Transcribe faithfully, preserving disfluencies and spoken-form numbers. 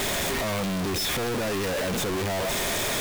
on this folder here, and so we have